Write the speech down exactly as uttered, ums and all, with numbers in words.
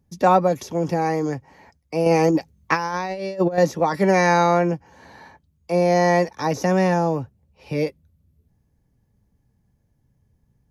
Starbucks one time, and I was walking around, and I somehow hit